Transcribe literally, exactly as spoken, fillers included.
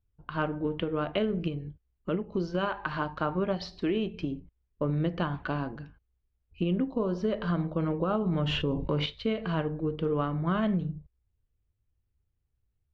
aha ruguuto rwa Elgin orikuza aha Kabura street omu mitankaaga. Hinduka oze aha mukono gwa bumosho oshukye aha ruguuto rwa Mwani.